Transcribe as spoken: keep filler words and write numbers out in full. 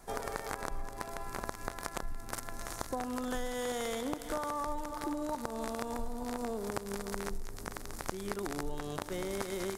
សំឡេងកងខ្មោះទីរួងពេក